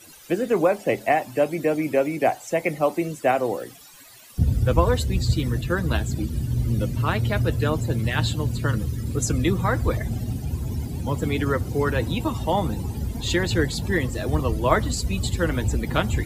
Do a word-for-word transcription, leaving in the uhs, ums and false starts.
Visit their website at w w w dot second helpings dot org. The Baller Speech team returned last week from the Pi Kappa Delta National Tournament with some new hardware. Multimedia reporter Eva Hallman shares her experience at one of the largest speech tournaments in the country.